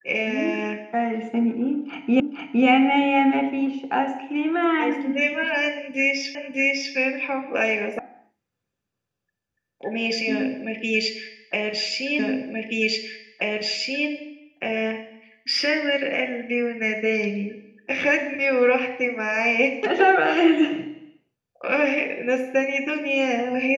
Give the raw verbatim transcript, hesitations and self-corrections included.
آآ لساني إيه؟ ي يا ما يا ما فيش أصلي ما أصلي ما عنديش عنديش ما عنديش في الحب أيوه صح. وماشي ما فيش آآ الشين ما فيش آآ الشين آآ شاور قلبي وناداني، أخدني ورُحت معاه. نسّاني دنيا وهي